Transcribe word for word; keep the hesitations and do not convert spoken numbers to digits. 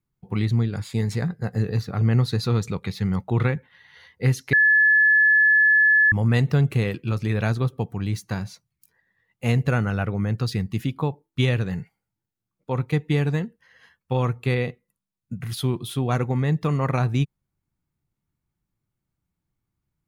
populismo y la ciencia, es, al menos eso es lo que se me ocurre, es que el momento en que los liderazgos populistas entran al argumento científico, pierden. ¿Por qué pierden? Porque su, su argumento no radica